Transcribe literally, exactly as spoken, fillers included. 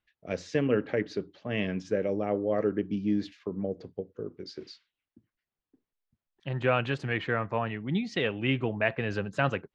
uh, similar types of plans that allow water to be used for multiple purposes. And John, just to make sure I'm following you, when you say a legal mechanism, it sounds like